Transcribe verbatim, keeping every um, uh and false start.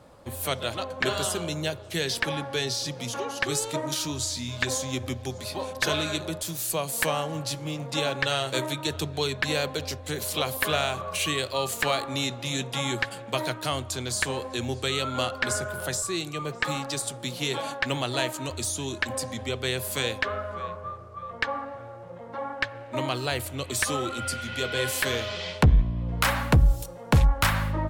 Fada, me pese me nya cash, pele ben jibi. Whiskey we show see, yes you be bobby. Charlie you be too far far, unji min dia na. Every ghetto boy be I bet you pay fly fly. Share off white need dio dio. Back account and so emo be ya ma. Me sacrifice saying you me pay just to be here. No my life not a so into be be fair. No my life not a so into be be fair.